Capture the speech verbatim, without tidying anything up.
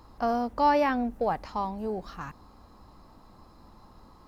เออก็ยังปวดท้องอยู่ค่ะ